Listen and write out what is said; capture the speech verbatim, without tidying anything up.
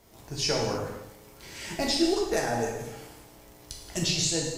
to show her. And she looked at it, and she said,